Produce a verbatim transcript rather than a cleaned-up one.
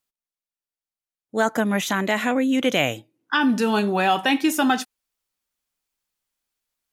Welcome, Rashonda. How are you today? I'm doing well. Thank you so much.